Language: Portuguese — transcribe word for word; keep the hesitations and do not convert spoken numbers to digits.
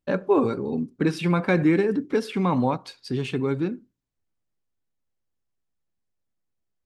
É, pô, o preço de uma cadeira é do preço de uma moto. Você já chegou a ver?